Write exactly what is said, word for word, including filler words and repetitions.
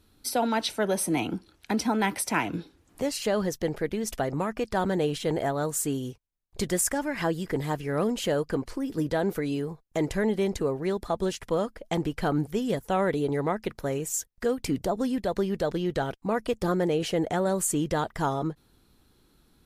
so much for listening. Until next time. This show has been produced by Market Domination, L L C. To discover how you can have your own show completely done for you and turn it into a real published book and become the authority in your marketplace, go to w w w dot market domination l l c dot com.